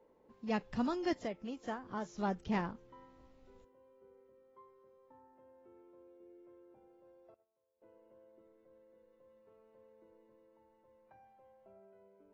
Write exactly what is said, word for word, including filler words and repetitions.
या खमंग चटणीचा आस्वाद घ्या.